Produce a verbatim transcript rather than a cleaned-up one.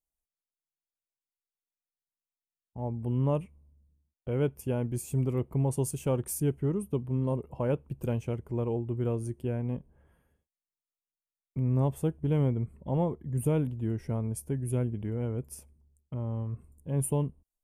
Abi bunlar, evet yani biz şimdi rakı masası şarkısı yapıyoruz da bunlar hayat bitiren şarkılar oldu birazcık yani. Ne yapsak bilemedim. Ama güzel gidiyor şu an liste. Güzel gidiyor, evet. Ee, En son